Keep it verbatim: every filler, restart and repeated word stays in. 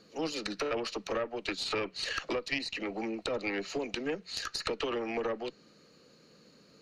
нужно для того, чтобы поработать с латвийскими гуманитарными фондами, с которыми мы работаем.